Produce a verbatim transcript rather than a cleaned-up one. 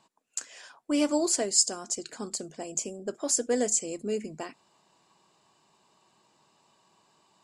We have also started contemplating the possibility of moving back